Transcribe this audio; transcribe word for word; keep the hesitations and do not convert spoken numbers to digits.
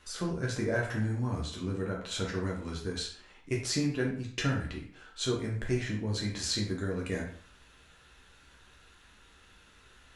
Full as the afternoon was delivered up to such a revel as this, it seemed an eternity, so impatient was he to see the girl again.